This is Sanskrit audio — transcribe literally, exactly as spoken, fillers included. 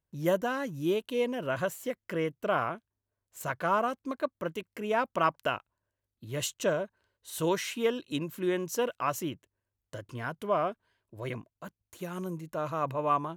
यदा एकेन रहस्यक्रेत्रा सकारात्मकप्रतिक्रिया प्राप्ता, यश्च सोशियल् इन्फ्लुयेन्सर् आसीत्, तज्ज्ञात्वा वयम् अत्यानन्दिताः अभवाम।